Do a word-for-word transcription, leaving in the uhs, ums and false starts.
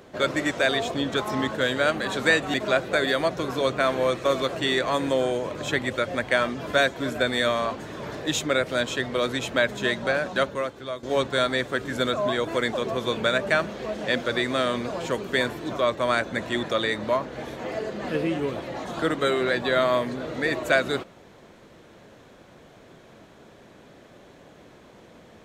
A Digitális Ninja című könyvem, és az egyik lette, ugye Matok Zoltán volt az, aki annó segített nekem felküzdeni a ismeretlenségből az ismertségbe. Gyakorlatilag volt olyan év, hogy tizenöt millió forintot hozott be nekem, én pedig nagyon sok pénzt utaltam át neki utalékba. Ez így volt. Körülbelül egy olyan négyszázötven